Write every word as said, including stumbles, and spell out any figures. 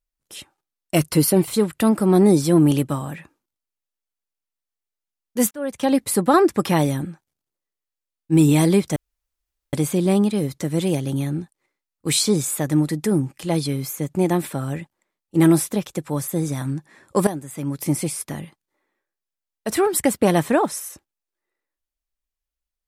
tusen fjorton komma nio millibar. Det står ett kalypsoband på kajen. Mia lutade sig längre ut över relingen och kisade mot det dunkla ljuset nedanför innan hon sträckte på sig igen och vände sig mot sin syster. Jag tror de ska spela för oss.